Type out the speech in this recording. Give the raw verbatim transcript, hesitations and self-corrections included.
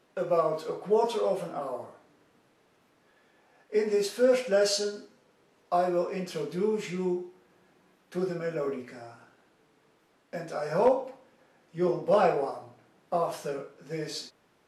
about a quarter of an hour. In this first lesson I will introduce you to the melodica, and I hope you'll buy one after this